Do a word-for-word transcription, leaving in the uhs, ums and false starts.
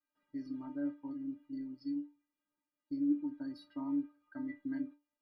his mother for infusing him with a strong commitment